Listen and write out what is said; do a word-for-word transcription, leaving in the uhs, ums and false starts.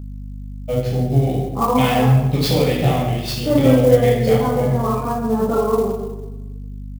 呃徒步蛮不错的一趟旅行，不知道我会跟你讲过。